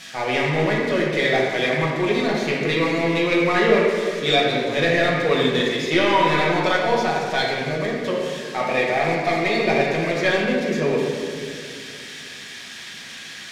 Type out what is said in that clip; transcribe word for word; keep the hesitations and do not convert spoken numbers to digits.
Había momentos en que las peleas masculinas siempre iban a un nivel mayor y las mujeres eran por decisión, eran otra cosa, hasta que en un momento apretaron también las artes marciales mucho y se volvió.